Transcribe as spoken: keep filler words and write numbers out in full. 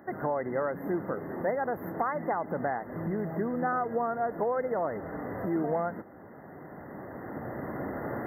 A cordy or a super. They got a spike out the back. You do not want a cordioid. You want